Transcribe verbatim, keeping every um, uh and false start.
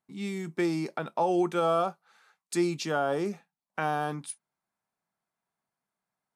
you be an older D J and